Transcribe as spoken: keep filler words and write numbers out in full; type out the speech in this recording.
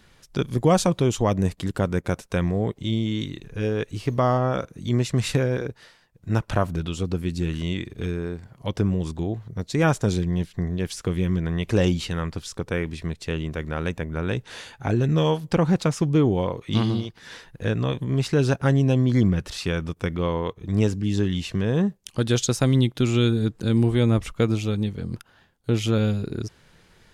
Wygłaszał to już ładnych kilka dekad temu i, i chyba i myśmy się naprawdę dużo dowiedzieli o tym mózgu. Znaczy jasne, że nie, nie wszystko wiemy, no nie klei się nam to wszystko tak, jakbyśmy chcieli i tak dalej, i tak dalej, ale no trochę czasu było i mhm. no myślę, że ani na milimetr się do tego nie zbliżyliśmy. Chociaż czasami niektórzy mówią na przykład, że nie wiem, że